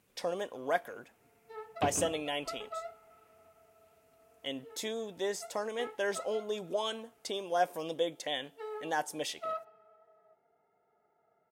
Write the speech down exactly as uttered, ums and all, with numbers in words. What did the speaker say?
tournament record by sending nine teams. And to this tournament, there's only one team left from the Big Ten, and that's Michigan.